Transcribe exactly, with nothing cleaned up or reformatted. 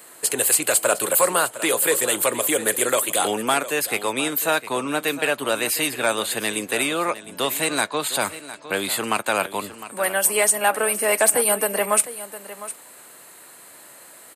que necesitas para tu reforma te ofrece la información meteorológica. Un martes que comienza con una temperatura de seis grados en el interior, doce en la costa. Previsión Marta Alarcón. Buenos días. En la provincia de Castellón tendremos...